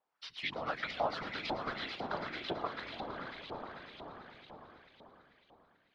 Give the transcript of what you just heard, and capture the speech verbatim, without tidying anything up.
situé dans l'agglomération de Chamonix.